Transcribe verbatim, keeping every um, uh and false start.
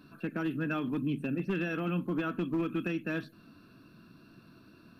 czekaliśmy na obwodnicę. Myślę, że rolą powiatu było tutaj też